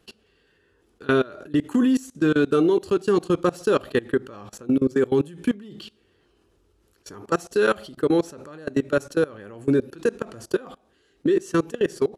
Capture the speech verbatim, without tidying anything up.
Euh, les coulisses d'un entretien entre pasteurs, quelque part, ça nous est rendu public. C'est un pasteur qui commence à parler à des pasteurs. Et alors, vous n'êtes peut-être pas pasteur, mais c'est intéressant